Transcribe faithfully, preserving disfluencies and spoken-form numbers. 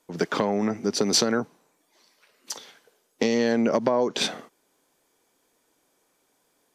of the cone that's in the center. And about